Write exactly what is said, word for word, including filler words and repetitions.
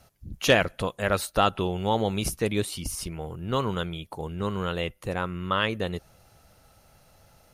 Certo, era stato un uomo misteriosissimo, non un amico, non una lettera mai da nessuno.